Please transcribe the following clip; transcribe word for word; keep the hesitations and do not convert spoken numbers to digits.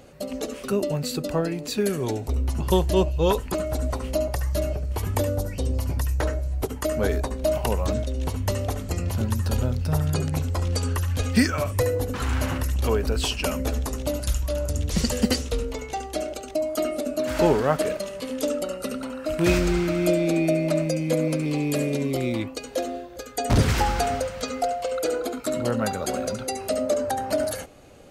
Goat wants to party too. Oh, oh, oh. Wait, hold on. Dun, dun, dun, dun. Yeah. Oh wait, that's jump. Oh, rocket. Whee! Where am I gonna land?